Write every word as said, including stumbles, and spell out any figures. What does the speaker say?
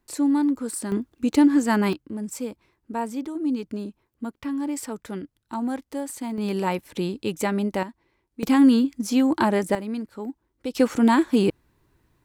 सुमन घ'षजों बिथोन होजानाय मोनसे बाजिद' मिनिटनि मोख्थाङारि सावथुन अमर्त्य सेन ए लाइफ रि एग्जामिन्डा बिथांनि जिउ आरो जारिमिनखौ बेखेवफ्रुना होयो।